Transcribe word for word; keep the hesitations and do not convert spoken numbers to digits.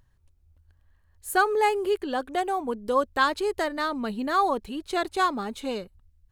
સમલૈંગિક લગ્નનો મુદ્દો તાજેતરના મહિનાઓથી ચર્ચામાં છે.